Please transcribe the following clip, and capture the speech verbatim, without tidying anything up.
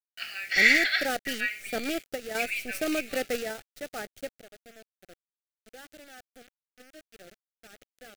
अन्यत्रापि सम्यक्तया सुसमग्रतया च पाठ्यप्रवचनं भवति। उदाहरणार्थं हिन्दुगिरौ, सालिग्रामं,